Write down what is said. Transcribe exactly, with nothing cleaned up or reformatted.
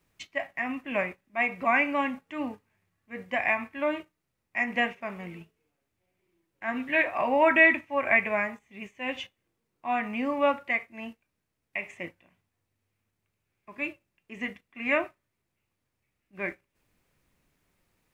the employee by going on tour with the employee and their family. Employee awarded for advanced research or new work technique, et cetera. Okay, is it clear? Good.